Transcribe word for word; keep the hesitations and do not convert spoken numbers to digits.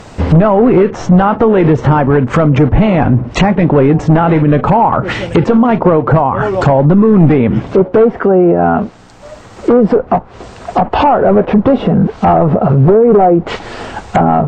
No, it's not the latest hybrid from Japan. Technically, it's not even a car. It's a micro car called the Moonbeam. It basically uh, is a, a part of a tradition of a very light uh,